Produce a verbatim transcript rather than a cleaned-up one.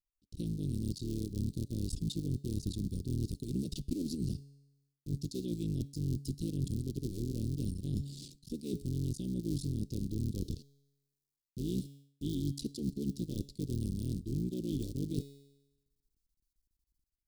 태양광 에너지 원가가 삼십 원대에서 지금 몇 원이 됐고 이런 거 다 필요 없습니다. 구체적인 어떤 디테일한 정보들을 외우라는 게 아니라 크게 본인이 써먹을 수 있는 어떤 논거들. 이, 이 채점 포인트가 어떻게 되냐면 논거를 여러 개